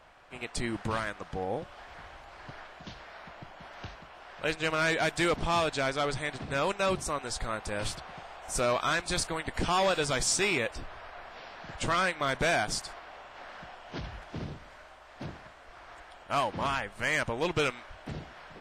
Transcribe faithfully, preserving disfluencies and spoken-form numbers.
Giving it to Brian the Bull. Ladies and gentlemen, I, I do apologize. I was handed no notes on this contest, so I'm just going to call it as I see it, trying my best. Oh my, Vamp, a little bit of